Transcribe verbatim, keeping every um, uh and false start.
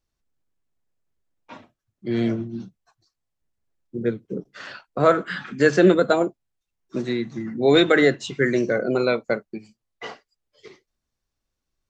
हम्म, बिल्कुल। और जैसे मैं बताऊं, जी जी, वो भी बड़ी अच्छी फील्डिंग कर मतलब करते हैं।